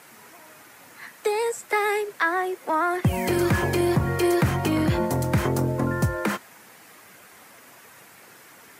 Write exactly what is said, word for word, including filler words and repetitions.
This time I want you, you, you, you.